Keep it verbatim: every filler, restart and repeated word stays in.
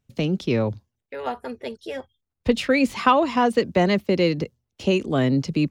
Thank you. You're welcome. Thank you. Patrice, how has it benefited Caitlin to be